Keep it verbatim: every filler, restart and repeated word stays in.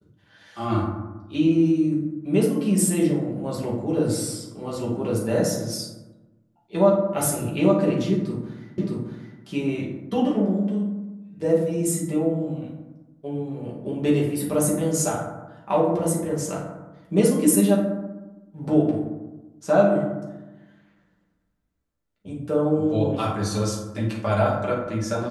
E mesmo que sejam umas loucuras, umas loucuras dessas, eu, a- assim, eu acredito que todo mundo deve se ter um, um, um benefício para se pensar, algo para se pensar, mesmo que seja bobo, sabe? Então,